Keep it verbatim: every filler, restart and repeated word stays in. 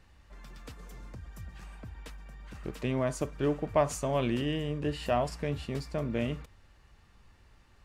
Eu tenho essa preocupação ali em deixar os cantinhos também